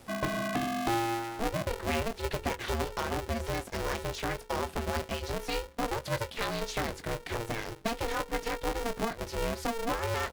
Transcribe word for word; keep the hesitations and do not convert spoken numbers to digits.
Wouldn't it be great if you could get home, auto, business, and life insurance all from one agency? Well, that's where the Kelly Insurance Group comes in. They can help protect what is important to you, so why not